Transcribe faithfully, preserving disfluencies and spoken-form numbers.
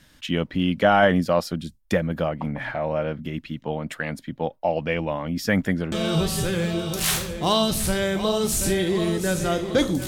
G O P guy, and he's also just demagoguing the hell out of gay people and trans people all day long. He's saying things that are